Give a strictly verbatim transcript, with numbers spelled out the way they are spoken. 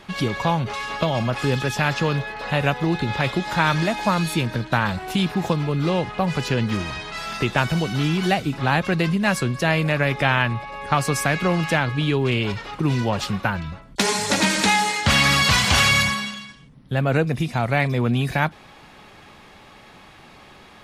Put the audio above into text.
ที่เกี่ยวข้องต้องออกมาเตือนประชาชนให้รับรู้ถึงภัยคุกคามและความเสี่ยงต่างๆที่ผู้คนบนโลกต้องเผชิญอยู่ติดตามทั้งหมดนี้และอีกหลายประเด็นที่น่าสนใจในรายการข่าวสดสายตรงจาก วี โอ เอ กรุงวอชิงตันและมาเริ่มกันที่ข่าวแรกในวันนี้ครับ